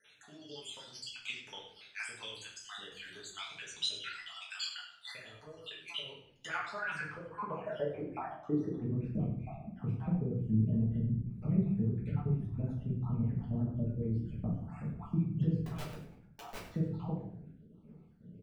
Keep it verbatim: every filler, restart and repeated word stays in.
Pool of people supposed to manage this business. Just